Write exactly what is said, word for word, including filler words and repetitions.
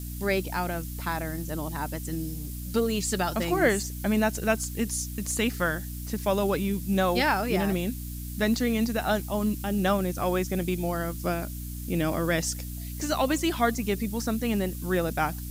break out of patterns and old habits and beliefs about things. Of course. I mean, that's that's it's it's safer to follow what you know. Yeah, oh, yeah. You know what I mean? Venturing into the un- unknown is always going to be more of a, you know, a risk. Because it's obviously hard to give people something and then reel it back.